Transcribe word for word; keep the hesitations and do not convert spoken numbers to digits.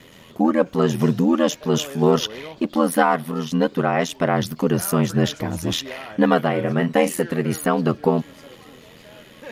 Cura pelas verduras, pelas flores e pelas árvores naturais para as decorações nas casas. Na Madeira, mantém-se a tradição da compra